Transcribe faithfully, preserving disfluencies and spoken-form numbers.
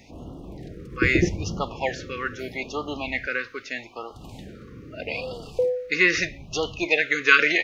भाई इस, इसका हॉर्स पावर जो भी जो भी मैंने करा इसको चेंज करो। अरे ये जट की तरह क्यों जा रही है?